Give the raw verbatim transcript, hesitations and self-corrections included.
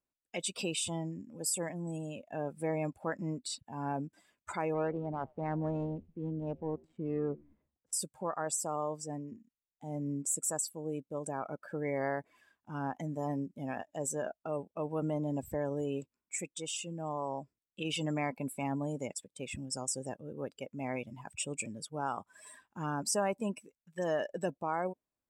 education was certainly a very important um, priority in our family. Being able to support ourselves and and successfully build out a career, uh, and then you know, as a, a a woman in a fairly traditional Asian American family, the expectation was also that we would get married and have children as well. Um, so I think the the bar